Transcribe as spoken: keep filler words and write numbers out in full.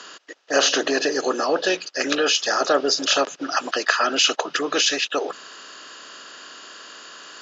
Er studierte Aeronautik, Englisch, Theaterwissenschaften, amerikanische Kulturgeschichte und